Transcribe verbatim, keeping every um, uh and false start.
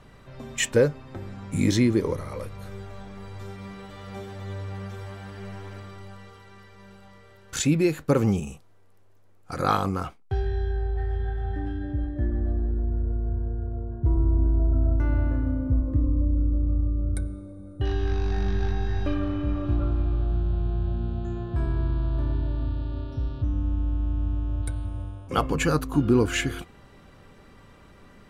Čte Jiří Vyorálek. Příběh první. Rána. Na počátku bylo všechno.